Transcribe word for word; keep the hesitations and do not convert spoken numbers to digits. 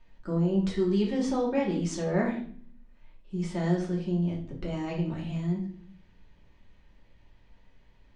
"Going to leave us already, sir?" he says, looking at the bag in my hand.